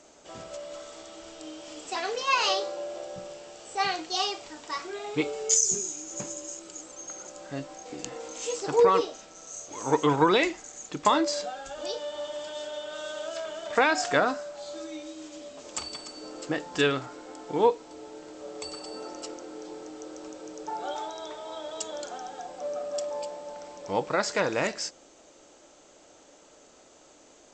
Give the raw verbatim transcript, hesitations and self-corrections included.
小妹，上街爸爸。Me. Je prends. Rouler? Tu penses? Oui. Presque. Mais de. Oh. Oh, presque, Alex.